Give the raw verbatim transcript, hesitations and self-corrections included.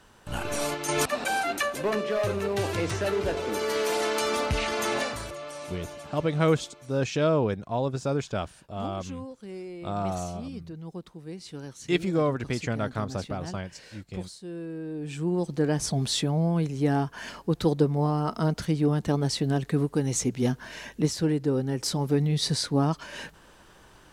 Buongiorno e salut a tutti. With helping host the show and all of this other stuff. Um, Bonjour et merci um, de nous retrouver sur R C. If you go over to patreon dot com slash battle science, you can. Pour ce jour de l'Assomption, il y a autour de moi un trio international que vous connaissez bien. Les Soledone, elles sont venues ce soir